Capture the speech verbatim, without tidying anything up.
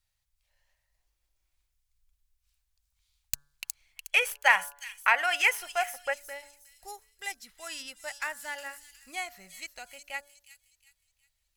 Easter alo Yesu ƒe fukpekpe ku kple dziƒoyiyi ƒe azã la nye vevitɔ kekeake.